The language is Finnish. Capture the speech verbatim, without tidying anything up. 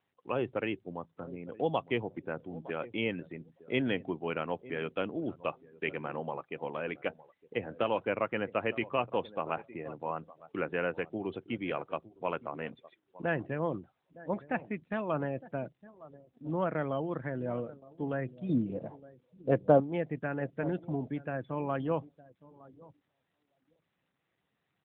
lajista riippumatta, niin oma keho pitää tuntea ensin, ennen kuin voidaan oppia jotain uutta tekemään omalla keholla. Eli eihän taloa rakenneta heti katosta lähtien, vaan kyllä siellä se kuuluisa kivijalka valetaan ensin. Näin se on. Onko tässä sitten sellainen, että nuorella urheilijalla tulee kiire? Että mietitään, että nyt mun pitäisi olla jo